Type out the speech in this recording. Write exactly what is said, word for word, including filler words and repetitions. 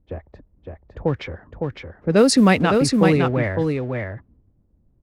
torture, torture. For those who might not be fully aware, fully aware.